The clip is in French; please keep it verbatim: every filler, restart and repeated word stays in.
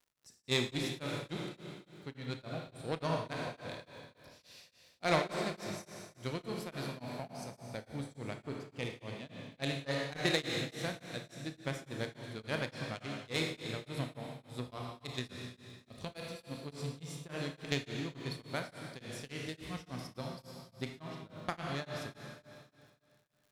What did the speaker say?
Et Winston Duke, connu notamment pour son rôle dans l'affaire. Alors, de retour à sa maison d'enfance, à Santa Cruz sur la côte californienne, Adelaide Wilson a décidé de passer des vacances de rêve avec son mari Gabe et leurs deux enfants, Zora et Jason. Un traumatisme aussi mystérieux qui résolu refait surface suite à une série d'étranges coïncidences déclenche la paranoïa de cette